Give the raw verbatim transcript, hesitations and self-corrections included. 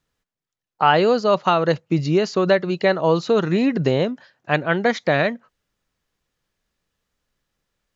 I Os of our F P G A so that we can also read them and understand